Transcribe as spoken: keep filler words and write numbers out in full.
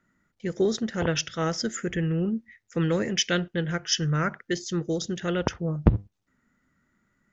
Die Rosenthaler Straße führte nun vom neu entstandenen Hack'schen Markt bis zum Rosenthaler Tor.